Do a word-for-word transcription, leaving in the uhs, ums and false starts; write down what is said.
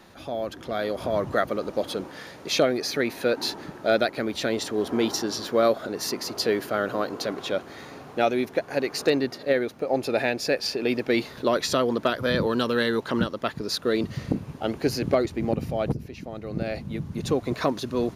hard clay or hard gravel at the bottom. It's showing it's three foot. Uh, that can be changed towards meters as well, and it's sixty-two Fahrenheit in temperature. Now that we've had extended aerials put onto the handsets, it'll either be like so on the back there, or another aerial coming out the back of the screen. And because the boat's been modified to the fish finder on there, you, you're talking comfortable